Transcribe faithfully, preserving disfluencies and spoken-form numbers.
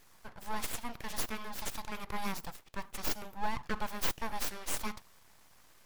Właściwym korzystaniu ze światła pojazdów podczas mgły obowiązkowe są światła